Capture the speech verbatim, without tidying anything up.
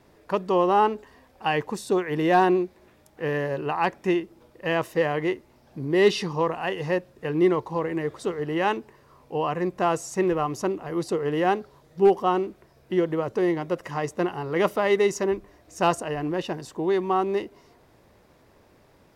ka doodaan ay ku soo celiyaan lacagtii airfare meeshii hore ay ahayd El Niño ka hor inay ku soo celiyaan oo arrintaas si nidaamsan ay u soo celiyaan buuqan iyo dhibaatooyinka dadka haystana aan laga faa'iideysanin saas ayaan meeshan iskugu imaadnay